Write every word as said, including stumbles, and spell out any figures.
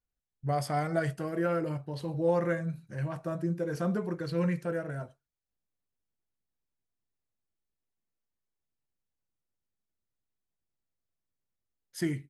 basada en la historia de los esposos Warren. Es bastante interesante porque eso es una historia real. Sí,